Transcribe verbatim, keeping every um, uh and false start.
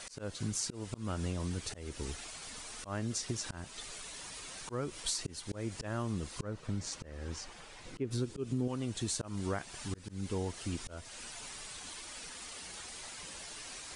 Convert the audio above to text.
certain silver money on the table, finds his hat, gropes his way down the broken stairs, gives a good morning to some rat-ridden doorkeeper,